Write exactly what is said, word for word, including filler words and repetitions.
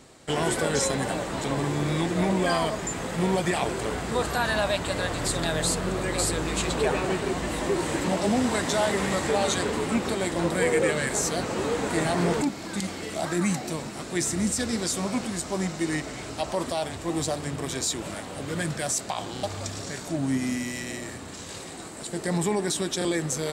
La nostra è sanità, nulla, nulla di altro. Portare la vecchia tradizione verso il futuro, questo noi cerchiamo. Sono comunque già in una classe tutte le contreghe di Aversa che hanno tutti aderito a questa iniziativa e sono tutti disponibili a portare il proprio santo in processione, ovviamente a spalla, per cui aspettiamo solo che Sua Eccellenza